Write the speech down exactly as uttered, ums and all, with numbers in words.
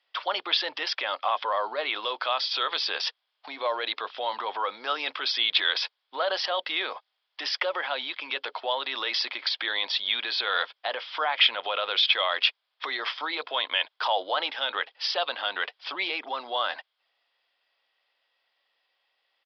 twenty percent discount off our already low-cost services. We've already performed over a million procedures. Let us help you. Discover how you can get the quality LASIK experience you deserve at a fraction of what others charge. For your free appointment, call one eight hundred, seven hundred, three eight one one.